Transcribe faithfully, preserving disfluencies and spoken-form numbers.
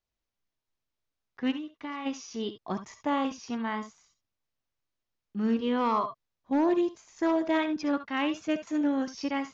繰り返しお伝えします。無料法律相談所開設のお知らせ